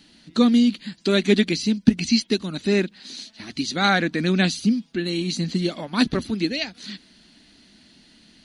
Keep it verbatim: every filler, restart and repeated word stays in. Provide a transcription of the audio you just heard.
cómic, todo aquello que siempre quisiste conocer, atisbar o tener una simple y sencilla o más profunda idea.